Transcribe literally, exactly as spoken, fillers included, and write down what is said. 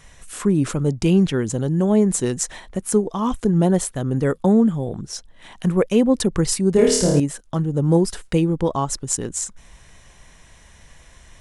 free from the dangers and annoyances that so often menace them in their own homes, and were able to pursue their studies under the most favorable auspices.